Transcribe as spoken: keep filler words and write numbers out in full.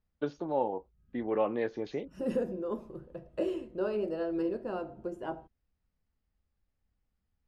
Es como tiburones y así. No, no, en general, me imagino que va, pues a